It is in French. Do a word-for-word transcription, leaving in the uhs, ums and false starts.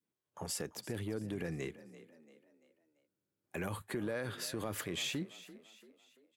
en cette période de l'année. Alors que l'air se rafraîchit,